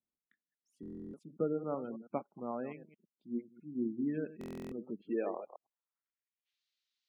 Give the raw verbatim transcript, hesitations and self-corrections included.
C'est principalement un parc marin qui inclut des îles et une côtière.